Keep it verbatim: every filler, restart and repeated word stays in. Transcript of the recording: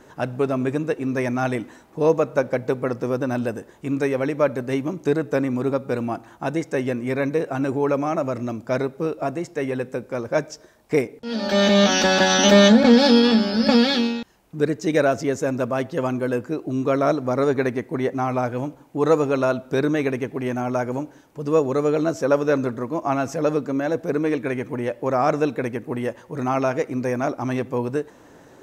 அற்புதம் மிகுந்த இன்றைய நாளில் கோபத்தை கட்டுப்படுத்துவது நல்லது. இன்றைய வழிபாட்டு தெய்வம் திருத்தணி முருகப்பெருமான். அதிர்ஷ்ட எண் இரண்டு, அனுகூலமான வர்ணம் கருப்பு, அதிர்ஷ்ட எழுத்துக்கள் ஹச் கே. விருச்சிக ராசியை சேர்ந்த பாக்கியவான்களுக்கு உங்களால் வரவு கிடைக்கக்கூடிய நாளாகவும் உறவுகளால் பெருமை கிடைக்கக்கூடிய நாளாகவும், பொதுவாக உறவுகள்னால் செலவு தான் இருந்துகிட்டு இருக்கும், ஆனால் செலவுக்கு மேலே பெருமைகள் கிடைக்கக்கூடிய ஒரு ஆறுதல் கிடைக்கக்கூடிய ஒரு நாளாக இன்றைய நாள் அமையப்போகுது.